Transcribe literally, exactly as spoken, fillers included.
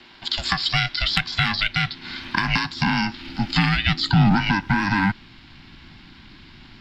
to fifty to sixty as we did, and that's uh, very good score, isn't it, brother?